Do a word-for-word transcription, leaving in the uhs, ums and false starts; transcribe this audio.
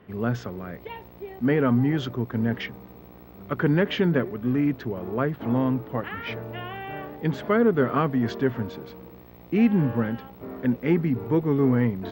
less alike, made a musical connection, a connection that would lead to a lifelong partnership. In spite of their obvious differences, Eden Brent and A B Boogaloo Ames